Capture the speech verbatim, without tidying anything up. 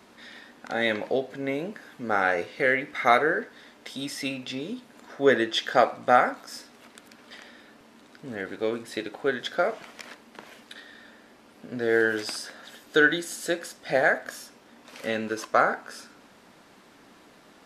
I am opening my Harry Potter T C G Quidditch Cup box. There we go, you can see the Quidditch Cup. There's thirty-six packs in this box.